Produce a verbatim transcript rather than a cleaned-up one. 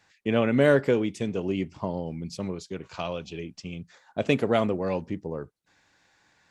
You know, in America, we tend to leave home, and some of us go to college at eighteen. I think around the world, people are